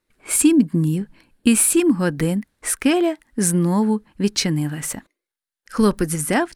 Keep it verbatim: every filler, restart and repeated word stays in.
Сім днів і сім годин скеля знову відчинилася. Хлопець взяв